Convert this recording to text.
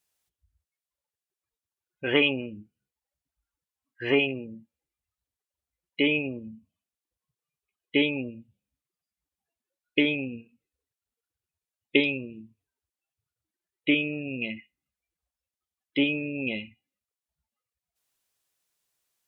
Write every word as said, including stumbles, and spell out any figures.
ring, ring, ding, ding, bing, bing, ding, ding.